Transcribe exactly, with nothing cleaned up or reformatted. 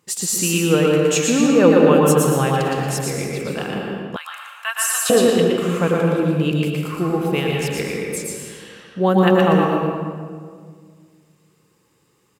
is to see like truly a once in a lifetime experience for them. Like that's such an incredible, unique, cool fan experience. One that probably